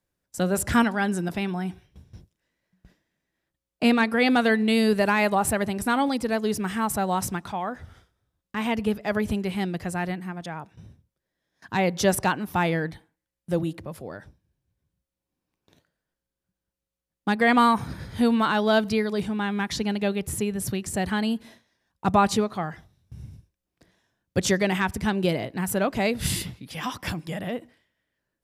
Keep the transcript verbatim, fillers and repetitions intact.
So this kind of runs in the family. And my grandmother knew that I had lost everything, because not only did I lose my house, I lost my car. I had to give everything to him because I didn't have a job. I had just gotten fired the week before. My grandma, whom I love dearly, whom I'm actually going to go get to see this week, said, honey, I bought you a car, but you're going to have to come get it. And I said, okay, yeah, I'll come get it.